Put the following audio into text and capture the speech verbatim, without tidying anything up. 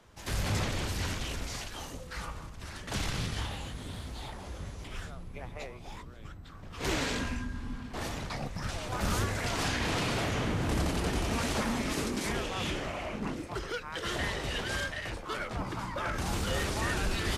Get ahead.